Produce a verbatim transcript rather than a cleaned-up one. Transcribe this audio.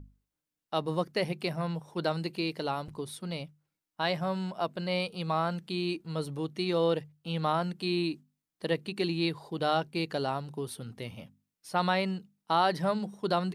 اب وقت ہے کہ ہم خداوند کے کلام کو سنیں۔ آئے ہم اپنے ایمان کی مضبوطی اور ایمان کی ترقی کے لیے خدا کے کلام کو سنتے ہیں۔ سامعین، آج ہم خداوند